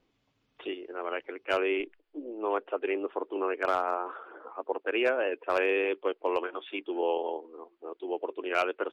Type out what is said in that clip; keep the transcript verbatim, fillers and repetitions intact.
Sí, la verdad es que el Cádiz no está teniendo fortuna de cara a, a portería. Esta vez, pues por lo menos sí tuvo no, no tuvo oportunidades, pero